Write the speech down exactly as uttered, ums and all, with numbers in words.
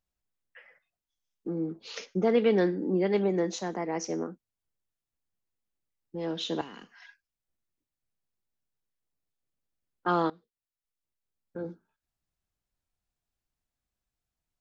嗯，你在那边能你在那边能吃到大闸蟹吗？没有是吧？啊，嗯